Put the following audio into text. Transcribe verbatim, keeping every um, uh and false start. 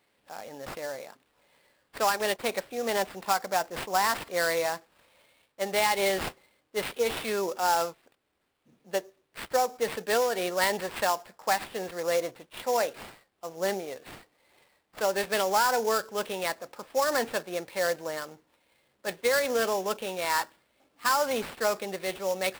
uh, in this area. So I'm going to take a few minutes and talk about this last area, and that is this issue of the stroke disability lends itself to questions related to choice of limb use. So there's been a lot of work looking at the performance of the impaired limb, but very little looking at how the stroke individual makes